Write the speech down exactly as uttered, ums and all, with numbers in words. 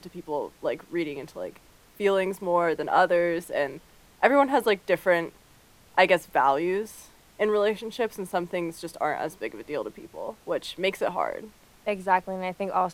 to people like reading into like feelings more than others, and everyone has like different, I guess, values in relationships, and some things just aren't as big of a deal to people, which makes it hard. Exactly, and I think also